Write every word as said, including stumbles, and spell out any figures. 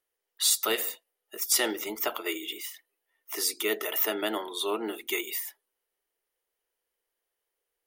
Sṭif d tamdint taqbaylit, tezga-d ar tama n unẓul n Bgayet.